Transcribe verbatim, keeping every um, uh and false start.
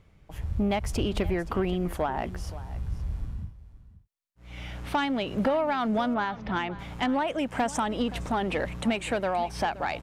next to each of your green flags. Finally, go around one last time and lightly press on each plunger to make sure they're all set right.